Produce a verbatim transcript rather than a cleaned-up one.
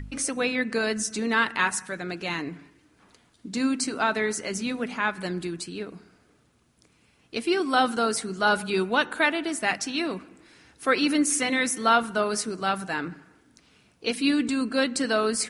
takes away your goods, do not ask for them again. Do to others as you would have them do to you. If you love those who love you, what credit is that to you? For even sinners love those who love them. If you do good to those